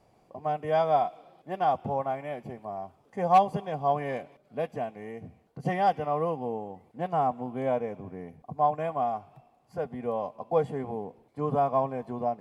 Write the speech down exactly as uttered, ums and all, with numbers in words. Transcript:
အမှန်တရားကမျက်နှာပေါ်နိုင်တဲ့အချိန်မှာခေဟောင်းစနစ်ဟောင်းရဲ့လက်ကျန်တွေတစ်ချိန်ကကျွန်တော်တို့ကိုမျက်နှာမူခဲ့ရတဲ့သူတွေအမှောင်ထဲမှာဆက်ပြီးတော့အကွက်ရွှေ့ဖို့ကြိုးစားကောင်းလဲကြိုးစား